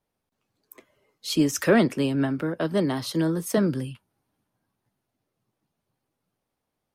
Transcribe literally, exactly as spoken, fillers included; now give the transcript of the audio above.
She is currently a member of the National Assembly.